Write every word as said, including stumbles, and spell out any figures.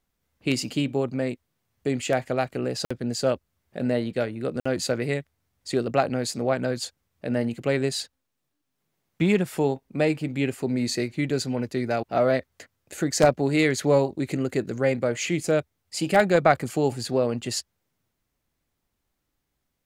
Here's your keyboard, mate. Boom shakalaka, let's open this up. And there you go. You got the notes over here. So you got the black notes and the white notes. And then you can play this. Beautiful, making beautiful music. Who doesn't want to do that? All right. For example, here as well, we can look at the rainbow shooter. So you can go back and forth as well and just